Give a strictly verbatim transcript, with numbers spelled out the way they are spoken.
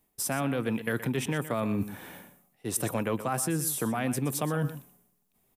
sound of an air conditioner from his Taekwondo classes reminds him of summer.